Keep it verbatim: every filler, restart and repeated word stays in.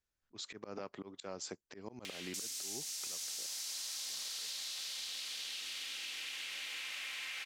उसके बाद आप लोग जा सकते हो मनाली में दो क्लब्स है।